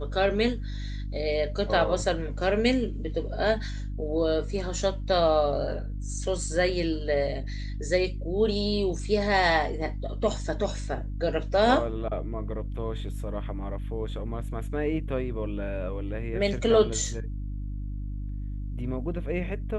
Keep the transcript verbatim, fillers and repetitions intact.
مكرمل، آه، قطع اه. بصل مكرمل بتبقى، وفيها شطة صوص زي ال زي الكوري، وفيها تحفة تحفة. اه جربتها؟ لا ما جربتهاش الصراحة، ما اعرفهاش او ما اسمها اسمها ايه طيب، ولا ولا هي من الشركة عاملة كلودج. ازاي؟ دي موجودة في اي حتة